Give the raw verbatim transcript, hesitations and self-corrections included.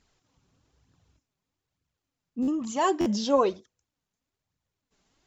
ниндзяго джой